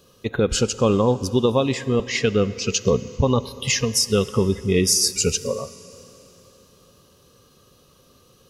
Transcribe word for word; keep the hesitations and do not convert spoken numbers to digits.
opiekę przedszkolną zbudowaliśmy siedem przedszkoli, ponad tysiąc dodatkowych miejsc w przedszkolach.